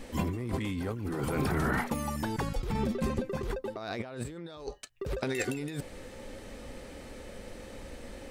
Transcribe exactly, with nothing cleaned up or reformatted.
He may be younger than her. I gotta zoom though. I think I need to.